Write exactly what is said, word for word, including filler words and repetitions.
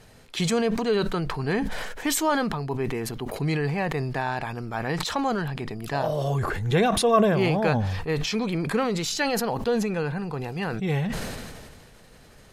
기존에 뿌려졌던 돈을 회수하는 방법에 대해서도 고민을 해야 된다라는 말을 첨언을 하게 됩니다. 오, 굉장히 앞서가네요. 예, 그러니까 예, 중국 임, 그러면 이제 시장에서는 어떤 생각을 하는 거냐면 예.